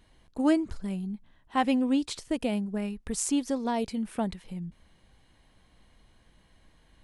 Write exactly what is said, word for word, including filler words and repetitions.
Gwynplaine, having reached the gangway, perceives a light in front of him.